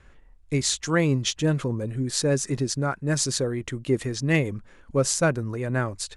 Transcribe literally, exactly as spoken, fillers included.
A strange gentleman who says it is not necessary to give his name was suddenly announced.